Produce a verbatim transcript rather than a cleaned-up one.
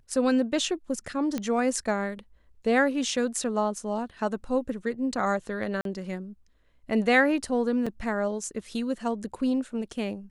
So when the bishop was come to Joyous Gard, there he showed Sir Launcelot how the Pope had written to Arthur and unto him, and there he told him the perils if he withheld the queen from the king,